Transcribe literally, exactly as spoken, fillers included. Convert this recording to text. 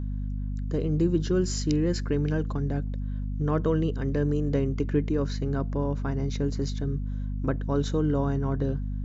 The individual's serious criminal conduct not only undermine the integrity of Singapore financial system but also law and order.